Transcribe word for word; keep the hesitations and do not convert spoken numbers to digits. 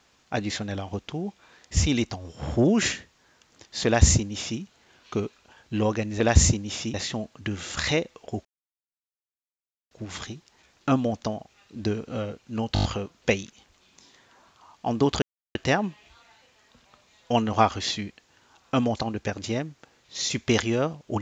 additionnel en retour. S'il est en rouge, cela signifie que l'organisation signification devrait recouvrir un montant de euh, notre pays. En d'autres termes, on aura reçu un montant de per diem supérieur au